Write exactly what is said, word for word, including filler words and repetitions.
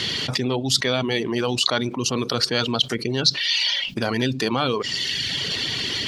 haciendo búsqueda me, me he ido a buscar incluso en otras ciudades más pequeñas, y también el tema